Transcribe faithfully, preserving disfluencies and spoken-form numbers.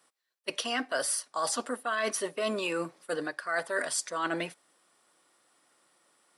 The campus also provides the venue for the MacArthur Astronomy.